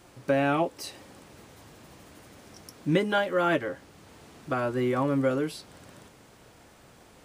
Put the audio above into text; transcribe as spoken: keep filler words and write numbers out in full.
about Midnight Rider by the Allman Brothers.